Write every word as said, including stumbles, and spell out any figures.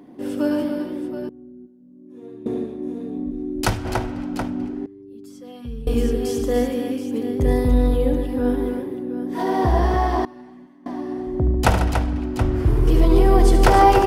You'd stay, but then you'd run. Giving you what you like.